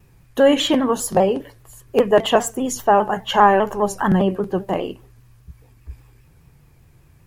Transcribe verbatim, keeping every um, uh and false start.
Tuition was waived if the trustees felt a child was unable to pay.